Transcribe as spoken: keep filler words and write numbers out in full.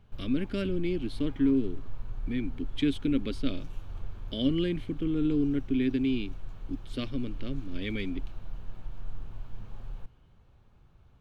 అమెరికాలోని రిసార్ట్లో మేం బుక్ చేసుకున్న బస ఆన్లైన్ ఫోటోలలో ఉన్నట్టు లేదని ఉత్సాహమంతా మాయమైంది.